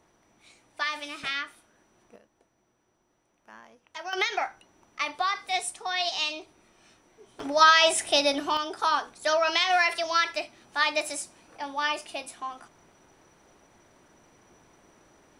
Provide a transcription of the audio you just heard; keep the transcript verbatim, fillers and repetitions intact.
Five and a half. Good. Bye. And remember, I bought this toy in Wise Kid in Hong Kong. So remember, if you want to buy this in Wise Kids Hong Kong.